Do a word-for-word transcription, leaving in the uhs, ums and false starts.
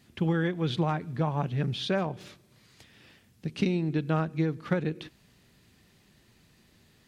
to where it was like God himself. The king did not give credit